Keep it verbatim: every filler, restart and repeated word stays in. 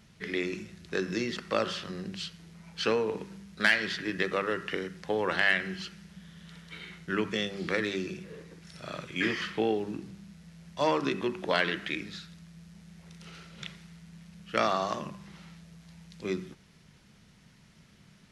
That these persons, so nicely decorated, four hands, looking very uh, useful, all the good qualities. So, with